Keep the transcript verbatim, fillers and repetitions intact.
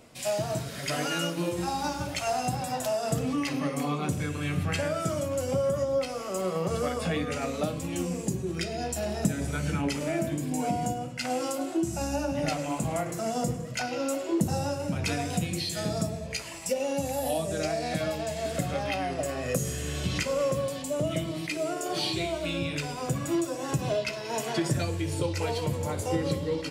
And right now, we'll, in front of all our family and friends, I just want to tell you that I love you. There's nothing I would not do for you. You have my heart, my dedication, all that I am is because of you. You shaped me and just helped me so much with my spiritual growth.